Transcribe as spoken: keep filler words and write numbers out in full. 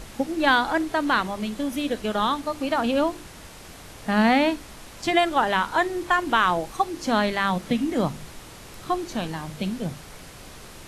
Cũng nhờ ân tam bảo mà mình tư duy được điều đó, có quý đạo hữu. Đấy, cho nên gọi là ân tam bảo không trời nào tính được. Không trời nào tính được.